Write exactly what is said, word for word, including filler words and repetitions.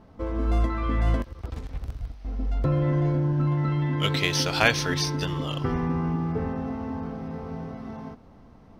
Okay, so high first, then low.